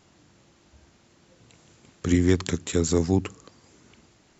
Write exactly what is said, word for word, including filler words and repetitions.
привет как тебя зовут